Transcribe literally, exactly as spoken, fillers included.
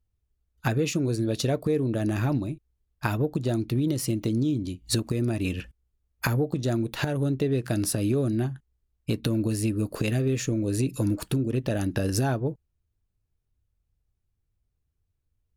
Abeshongozi nibakira kwerundana hamwe ahabw'okugira ngu tibaine sente nyingi z'okwemalirira, ahabw'okugira ngu tihariho ntebe ekanisa yoona etongoziibwe kuhera abeshongozi omu kutungura etaranta zaabo